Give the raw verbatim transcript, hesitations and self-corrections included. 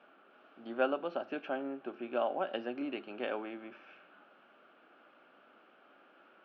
developers are still trying to figure out what exactly they can get away with